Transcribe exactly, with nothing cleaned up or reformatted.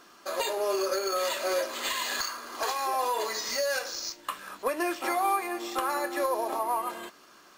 Oh, yes. When there's joy inside your heart.